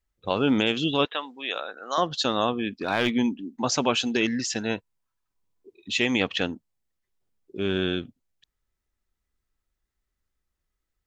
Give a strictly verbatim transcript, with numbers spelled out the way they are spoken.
Tabii mevzu zaten bu ya. Ne yapacaksın abi? Her gün masa başında elli sene şey mi yapacaksın? Ee,